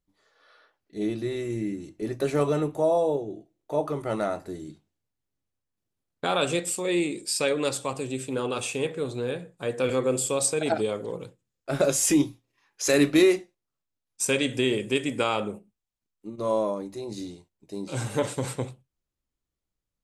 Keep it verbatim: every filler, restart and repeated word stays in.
Ele, ele tá jogando qual, qual campeonato aí? Cara, a gente foi, saiu nas quartas de final na Champions, né? Aí tá jogando só a Série D agora. Assim, Série B? Série D, D de dado. Não, entendi, entendi.